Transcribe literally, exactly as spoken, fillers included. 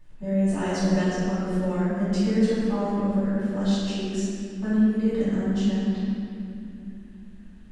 Mary's eyes were bent upon the floor, and tears were falling over her flushed cheeks, unheeded and unchecked.